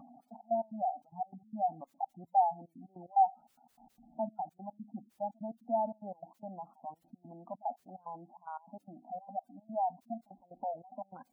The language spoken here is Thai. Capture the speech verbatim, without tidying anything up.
จากแรกเนี่ยจะให้เพื่อนแบบอธิบายให้รู้ว่าปัญหาที่มันผิดก็ให้แก้ได้เร็วขึ้นนะบางทีมันก็แบบงานช้าให้ถึงเพราะแบบไม่ยอมพูดตรงๆว่าตรงไหน